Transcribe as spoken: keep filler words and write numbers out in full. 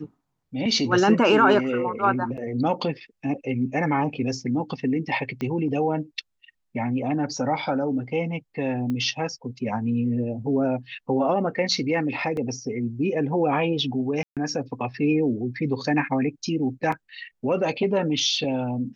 ماشي، ولا بس انت انت ايه رأيك في الموضوع ده؟ الموقف، انا معاكي، بس الموقف اللي انت حكيته لي دون، يعني انا بصراحه لو مكانك آه، مش هسكت يعني. آه، هو هو اه ما كانش بيعمل حاجه، بس البيئه اللي هو عايش جواها مثلا في كافيه وفي دخانه حواليه كتير وبتاع، وضع كده مش